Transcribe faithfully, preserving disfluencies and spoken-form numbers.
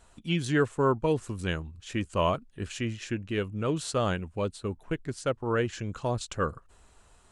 Easier for both of them, she thought, if she should give no sign of what so quick a separation cost her.